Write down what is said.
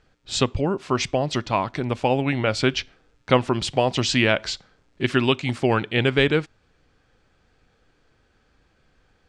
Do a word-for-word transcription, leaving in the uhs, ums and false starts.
Support for Sponsor Talk and the following message come from Sponsor C X. If you're looking for an innovative,